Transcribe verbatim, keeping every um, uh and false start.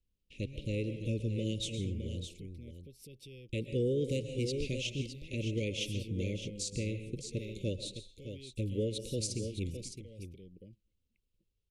had played an overmastering one, and all that his passionate adoration of Margaret Stanforth had cost, and was costing him.